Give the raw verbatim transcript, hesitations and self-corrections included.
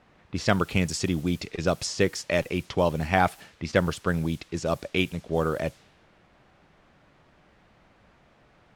December Kansas City wheat is up six at eight twelve and a half. December spring wheat is up eight and a quarter at